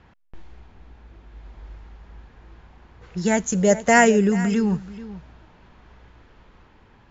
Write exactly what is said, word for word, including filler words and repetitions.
я тебя таю люблю